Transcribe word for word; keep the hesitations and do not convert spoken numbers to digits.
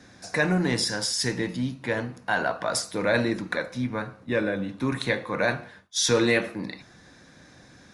Las canonesas se dedican a la pastoral educativa y a la liturgia coral solemne.